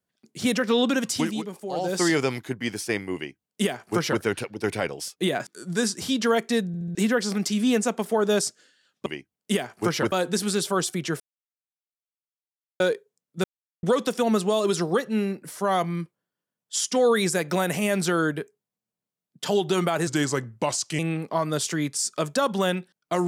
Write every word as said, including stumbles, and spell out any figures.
He had directed a little bit of a T V we, we, before all this. All three of them could be the same movie. Yeah, with, for sure. With their t- with their titles. Yeah, this he directed. He directed some T V and stuff before this. But, movie. Yeah, for with, sure. With, but this was his first feature. Uh, the wrote the film as well. It was written from stories that Glenn Hansard told them about his days like busking on the streets of Dublin. A